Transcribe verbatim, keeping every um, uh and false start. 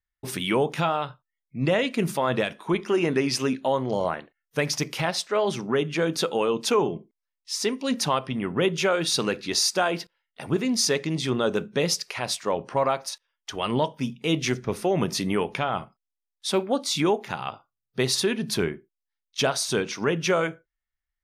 for your car? Now you can find out quickly and easily online thanks to Castrol's Rego to Oil tool. Simply type in your Rego, select your state, and within seconds you'll know the best Castrol products to unlock the edge of performance in your car. So what's your car best suited to? Just search Rego